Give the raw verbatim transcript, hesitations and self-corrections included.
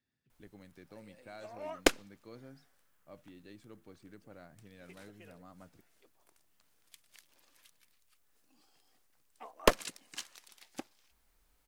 le comenté todo mi caso y un montón de cosas. Papi, ella hizo lo posible para generarme algo que se llama matrimonio.